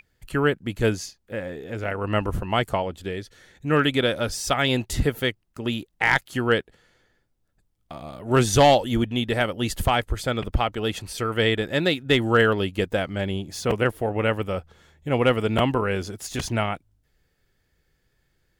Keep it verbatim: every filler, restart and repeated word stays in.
accurate because, uh, as I remember from my college days, in order to get a, a scientifically accurate uh, result, you would need to have at least five percent of the population surveyed, and, and they, they rarely get that many. So therefore, whatever the you know whatever the number is, it's just not